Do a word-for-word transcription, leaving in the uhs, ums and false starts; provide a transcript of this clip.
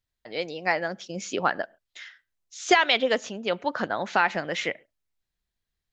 感觉你应该能挺喜欢的。下面这个情景不可能发生的是，